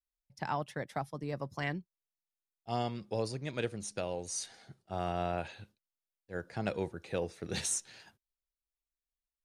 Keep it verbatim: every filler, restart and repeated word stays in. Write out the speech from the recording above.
to Alturate Truffle? Do you have a plan? Um, well, I was looking at my different spells. Uh, they're kind of overkill for this.